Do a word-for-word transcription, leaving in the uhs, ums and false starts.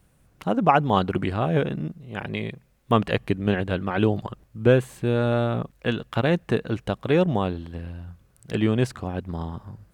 هذا بعد ما أدري بها، يعني ما متأكد من عندها المعلومة. بس قرأت التقرير مال اليونسكو عد ما